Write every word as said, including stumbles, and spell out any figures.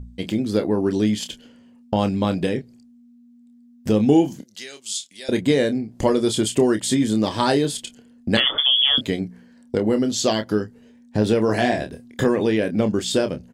rankings that were released on Monday. The move gives, yet again, part of this historic season, the highest national ranking that women's soccer has ever had, currently at number seven.